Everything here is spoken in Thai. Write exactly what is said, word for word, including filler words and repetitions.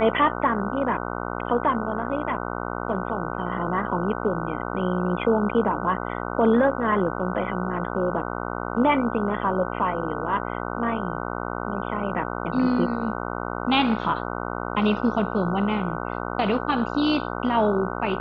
ในภาพจำที่แบบเขาจำกันว่าที่แบบขนส่งสาธารณะของญี่ปุ่นเนี่ยในในช่วงที่แบบว่าคนเลิกงานหรือคนไปทำงานคือแบบแน่นจริงไหมคะรถไฟหรือว่าไม่ไม่ใช่แบบอย่างที่คิดแน่นค่ะอันนี้คือคอนเฟิร์มว่าแน่นแต่ด้วยความที่เราไป